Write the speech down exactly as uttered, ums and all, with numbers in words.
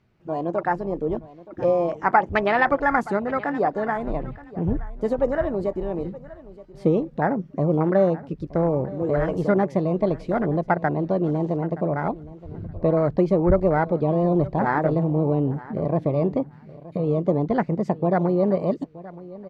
No, en otro caso ni el tuyo. Eh, aparte, mañana la proclamación de los candidatos de la A N R. Uh-huh. ¿Te sorprendió la renuncia, Tino Ramírez? Sí, claro. Es un hombre que quitó, eh, hizo una excelente elección en un departamento eminentemente colorado. Pero estoy seguro que va a apoyar de donde está. Claro. Él es un muy buen eh, referente. Evidentemente la gente se acuerda muy bien de él.